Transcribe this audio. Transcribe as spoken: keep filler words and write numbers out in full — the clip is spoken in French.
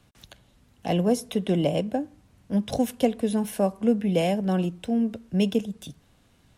À l'ouest de Lèbes, on trouve quelques amphores globulaires dans les tombes mégalithiques.